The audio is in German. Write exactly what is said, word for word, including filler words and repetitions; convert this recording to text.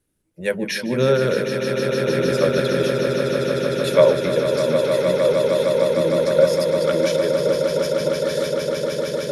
Ja gut, Schule, das war natürlich ich war auch wieder